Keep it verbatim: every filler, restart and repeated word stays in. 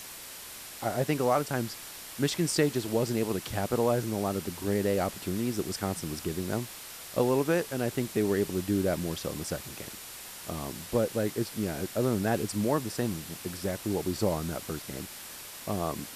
I, I think a lot of times Michigan State just wasn't able to capitalize on a lot of the grade A opportunities that Wisconsin was giving them a little bit, and I think they were able to do that more so in the second game. Um, but like it's yeah, other than that, it's more of the same exactly what we saw in that first game. Um,